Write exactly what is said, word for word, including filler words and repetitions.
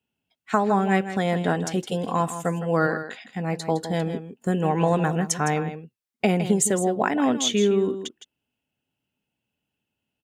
how long I planned on taking off from work, and I told him the normal amount of time. And he said, well, why don't you